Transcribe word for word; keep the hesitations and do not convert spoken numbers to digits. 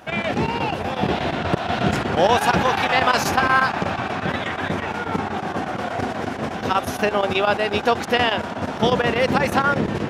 大迫決めました。かつての庭でに得点、神戸ゼロたいさん。